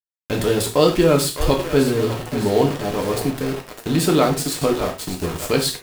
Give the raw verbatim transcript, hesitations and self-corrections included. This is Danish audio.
Andreas Odbjergs popballade I morgen er der også en dag er lige så langtidsholdbar som den er frisk